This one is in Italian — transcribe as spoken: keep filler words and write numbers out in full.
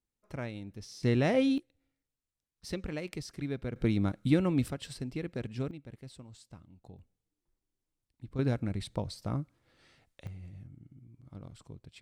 attraente. Se lei, sempre lei che scrive per prima, io non mi faccio sentire per giorni perché sono stanco, mi puoi dare una risposta? Eh, allora ascoltaci,